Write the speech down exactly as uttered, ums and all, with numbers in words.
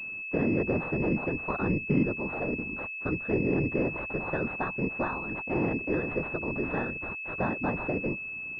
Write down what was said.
Turn your destination for unbeatable savings, from premium gifts to show-stopping flowers and irresistible desserts. Start by saving